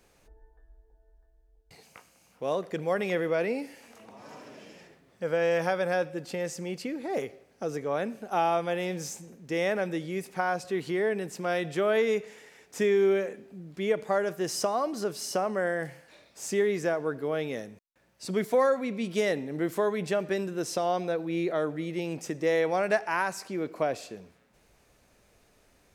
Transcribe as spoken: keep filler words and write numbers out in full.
Well, good morning, everybody. Good morning. If I haven't had the chance to meet you, hey, how's it going? Uh, my name's Dan. I'm the youth pastor here, and it's my joy to be a part of this Psalms of Summer series that we're going in. So before we begin, and before we jump into the psalm that we are reading today, I wanted to ask you a question.